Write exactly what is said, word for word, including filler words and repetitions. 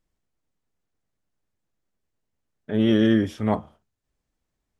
Isso, não.